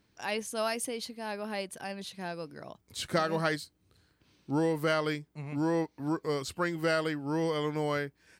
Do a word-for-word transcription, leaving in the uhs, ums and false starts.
I so I say Chicago Heights. I'm a Chicago girl. Chicago mm-hmm. Heights, rural Valley, mm-hmm. rural uh, Spring Valley, rural Illinois.